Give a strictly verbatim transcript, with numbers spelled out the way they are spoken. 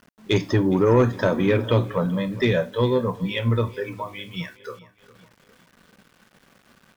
Este buró está abierto actualmente a todos los miembros del movimiento.